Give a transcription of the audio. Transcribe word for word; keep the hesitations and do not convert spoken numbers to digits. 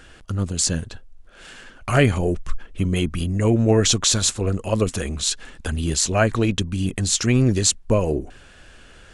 Another said, "I hope he may be no more successful in other things than he is likely to be in stringing this bow."